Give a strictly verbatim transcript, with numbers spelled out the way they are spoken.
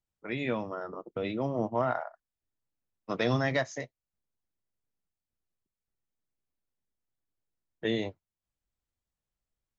Frío, mano. Estoy como, joda, no tengo nada que hacer. Sí.